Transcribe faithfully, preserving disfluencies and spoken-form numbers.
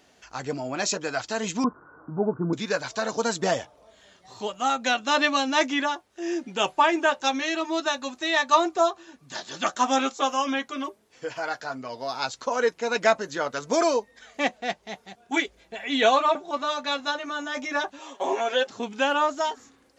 اگه مامانش در دفترش بود بگو که مدیر در دفتر خودش بیایه. خدا گردن من نگیره. در پنج دقیقه میرم و در گفته یگان تا در دو دقیقه برات صدا میکنم. رقند آقا از کارت کرده گپت زیاد است. برو. وی یارم خدا گردن من نگیره. عمرت خوب دراز است.